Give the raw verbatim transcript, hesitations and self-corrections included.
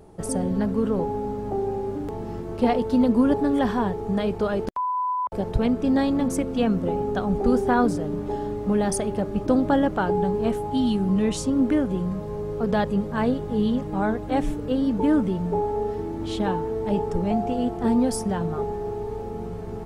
dasal na guro. Kaya ikinagulat ng lahat na ito ay ika-twenty-nine ng Setyembre taong two thousand mula sa ikapitong palapag ng F E U Nursing Building o dating I A R F A Building. Siya ay twenty-eight anyos lamang.